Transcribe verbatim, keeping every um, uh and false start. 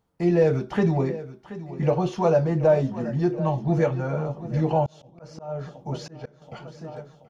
Élève très doué, il reçoit la médaille de lieutenant-gouverneur durant son passage au cégep.